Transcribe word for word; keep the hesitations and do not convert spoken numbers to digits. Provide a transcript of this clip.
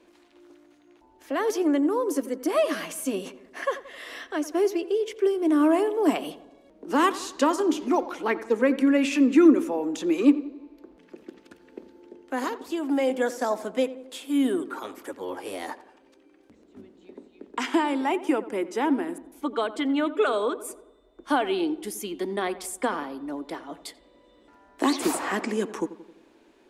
Flouting the norms of the day, I see. I suppose we each bloom in our own way. That doesn't look like the regulation uniform to me. Perhaps you've made yourself a bit too comfortable here. I like your pajamas. Forgotten your clothes? Hurrying to see the night sky, no doubt. That is hardly appropriate.